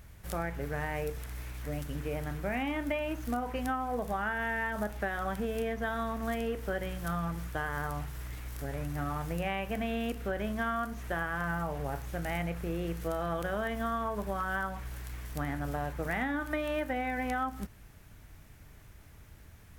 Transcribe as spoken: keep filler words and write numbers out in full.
Partly right, drinking gin and brandy, smoking all the while. That fella, he is only putting on style. Putting on the agony, putting on style. What's so many people doing all the while? When I look around me, very often